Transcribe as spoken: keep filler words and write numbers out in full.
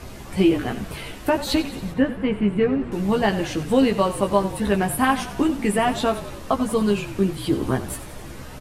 Was schickt diese Decision vom holländischen Volleyballverband für eine Message und Gesellschaft, aber besonders und die Jugend?